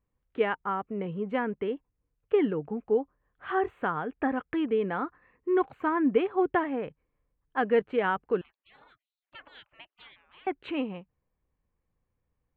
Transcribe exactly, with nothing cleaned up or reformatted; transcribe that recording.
کیا آپ نہیں جانتے کہ لوگوں کو ہر سال ترقی دینا نقصان دہ ہوتا ہے، اگرچہ آپ کو لگے کہ وہ اپنے کام میں اچھے ہیں؟